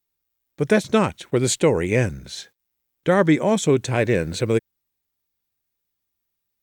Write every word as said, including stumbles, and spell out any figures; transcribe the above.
But that's not where the story ends. Darby also tied in some of the